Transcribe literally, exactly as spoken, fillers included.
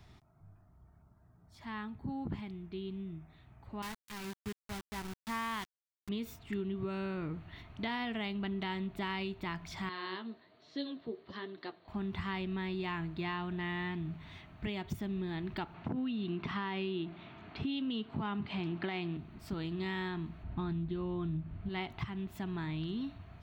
ช้างคู่แผ่นดินคว้าชัยชุดประจำชาติ มิส ยูนิเวิร์ส ได้แรงบันดาลใจจากช้างซึ่งผูกพันกับคนไทยมาอย่างยาวนานเปรียบเสมือนกับผู้หญิงไทยที่มีความแข็งแกร่งสวยงามอ่อนโยนและทันสมัย